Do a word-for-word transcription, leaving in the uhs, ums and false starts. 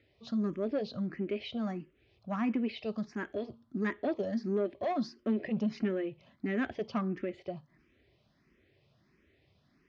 to love others unconditionally? Why do we struggle to let, us, let others love us unconditionally? Now that's a tongue twister.